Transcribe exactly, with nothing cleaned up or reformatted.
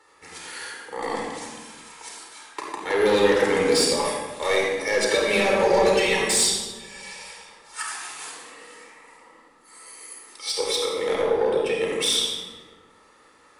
Um, I really recommend this stuff. I, it has got me out of a lot of jams. Stuff's got me out of a lot of jams.